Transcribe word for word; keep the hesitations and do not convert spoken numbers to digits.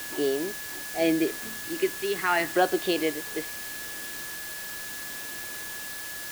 game, and you can see how I've replicated this